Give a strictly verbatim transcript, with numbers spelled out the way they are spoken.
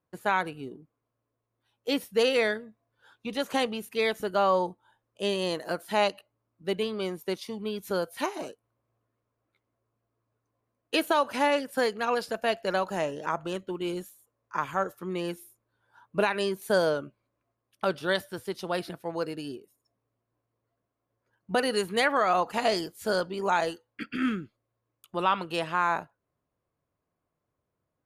inside of you. It's there. You just can't be scared to go and attack the demons that you need to attack. It's okay to acknowledge the fact that, okay, I've been through this. I hurt from this. But I need to address the situation for what it is. But it is never okay to be like, well, I'm going to get high